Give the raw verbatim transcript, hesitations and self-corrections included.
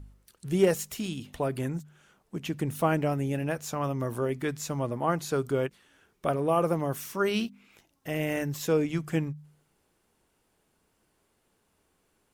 V S T plugins, which you can find on the internet. Some of them are very good, some of them aren't so good, but a lot of them are free, and so you can